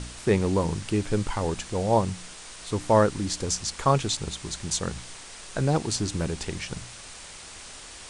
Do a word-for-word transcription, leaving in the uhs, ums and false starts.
thing alone gave him power to go on, so far at least as his consciousness was concerned, and that was his meditation.